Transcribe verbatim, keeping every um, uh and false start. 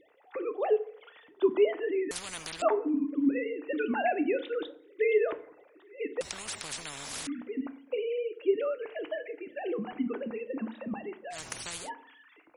Con lo cual, tú piensas y dices, oh, esto es maravilloso, pero... Este... Pues no. Y quiero resaltar que quizás lo más importante que tenemos en Marista